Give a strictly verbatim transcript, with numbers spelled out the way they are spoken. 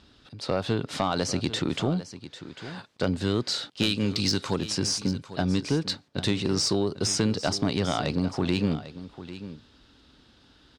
im Zweifel fahrlässige Tötung, dann wird gegen diese Polizisten ermittelt. Natürlich ist es so, es sind erstmal ihre eigenen Kollegen.